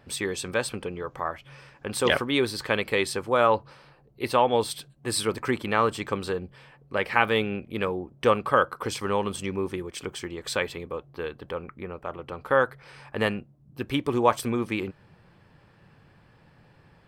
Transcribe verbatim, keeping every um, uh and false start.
serious investment on your part. And so yep. for me, it was this kind of case of, well, it's almost, this is where the creaky analogy comes in, like having, you know, Dunkirk, Christopher Nolan's new movie, which looks really exciting about the, the Dun, you know, Battle of Dunkirk. And then the people who watch the movie